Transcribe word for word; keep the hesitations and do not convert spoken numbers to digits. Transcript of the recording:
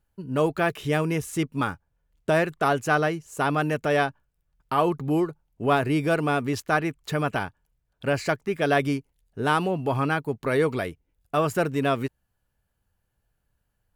नौका खियाउने सिपमा, तैरताल्चालाई सामान्यतया आउटबोर्ड वा रिगरमा विस्तारित क्षमता र शक्तिका लागि लामो बहनाको प्रयोगलाई अवसर दिन वि।